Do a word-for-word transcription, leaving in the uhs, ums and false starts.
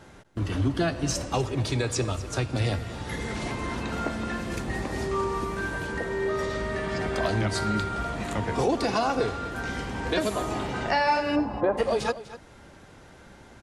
Und der Luca ist auch im Kinderzimmer. Zeig mal her. Ganz ja. Okay. Rote Haare. Wer von, ähm, wer von euch hat...